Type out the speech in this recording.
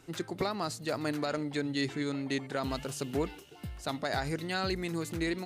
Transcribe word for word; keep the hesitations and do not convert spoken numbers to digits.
Cukup lama sejak main bareng Jun Ji Hyun di drama tersebut, sampai akhirnya Lee Min Ho sendiri